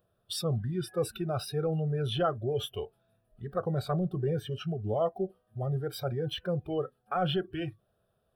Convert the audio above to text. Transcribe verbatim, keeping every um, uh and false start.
Sambistas que nasceram no mês de agosto. E para começar muito bem esse último bloco, um aniversariante cantor, A G P.